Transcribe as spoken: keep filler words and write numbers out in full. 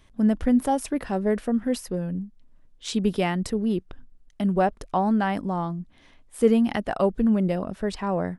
When the princess recovered from her swoon, she began to weep, and wept all night long, sitting at the open window of her tower.